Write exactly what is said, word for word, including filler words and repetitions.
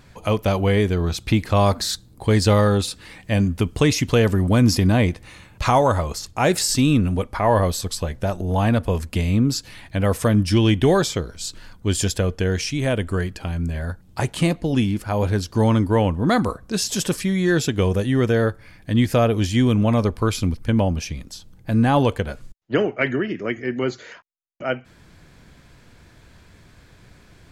out that way. There was Peacocks, Quasars, and the place you play every Wednesday night, Powerhouse. I've seen what Powerhouse looks like, that lineup of games, and our friend Julie Dorsers was just out there. She had a great time there. I can't believe how it has grown and grown. Remember, this is just a few years ago that you were there and you thought it was you and one other person with pinball machines. And now look at it. No, agreed. Like it was... I